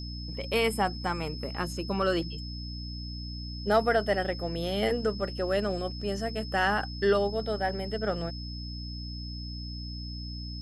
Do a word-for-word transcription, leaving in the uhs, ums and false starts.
Exactamente, así como lo dijiste. No, pero te la recomiendo porque, bueno, uno piensa que está loco totalmente, pero no